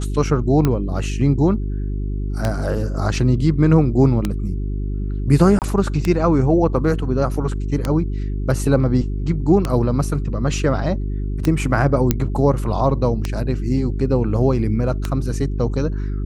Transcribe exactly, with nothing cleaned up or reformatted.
خمستاشر جون ولا عشرين جون عشان يجيب منهم جون ولا اتنين. بيضيع فرص كتير قوي، هو طبيعته بيضيع فرص كتير قوي، بس لما بيجيب جون او لما مثلا تبقى ماشيه معاه بتمشي معاه بقى ويجيب كور في العارضه ومش عارف ايه وكده، واللي هو يلم لك خمسة ستة وكده،